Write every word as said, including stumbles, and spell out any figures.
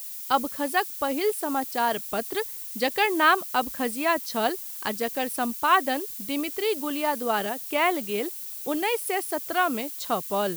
अबखज़क पहिल समाचार पत्र, जकर नाम अबखज़िया छल आ जकर सम्पादन दिमित्री गुलिया द्वारा कयल गेल, उन्नैस सए सत्रह मे छपल।